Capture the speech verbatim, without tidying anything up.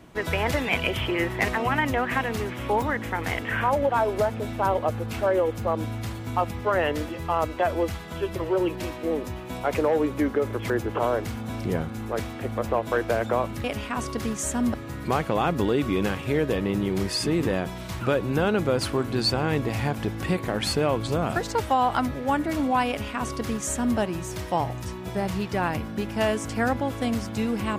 Abandonment issues, and I want to know how to move forward from it. How would I reconcile a betrayal from a friend um, that was just a really deep wound? I can always do good for periods of time. Yeah. Like, pick myself right back up. It has to be somebody. Michael, I believe you, and I hear that in you, we see that. But none of us were designed to have to pick ourselves up. First of all, I'm wondering why it has to be somebody's fault that he died, because terrible things do happen.